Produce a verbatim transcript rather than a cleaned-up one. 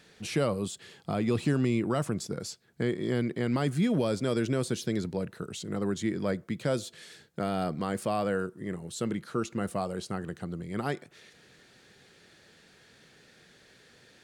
shows, uh, you'll hear me reference this. And and my view was, no, there's no such thing as a blood curse. In other words, you, like because uh, my father, you know, somebody cursed my father, it's not going to come to me. And I...